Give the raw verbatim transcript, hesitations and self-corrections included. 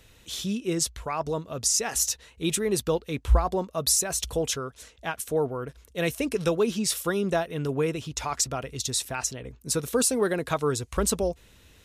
He is problem obsessed. Adrian has built a problem obsessed culture at Forward. And I think the way he's framed that and the way that he talks about it is just fascinating. And so the first thing we're going to cover is a principle.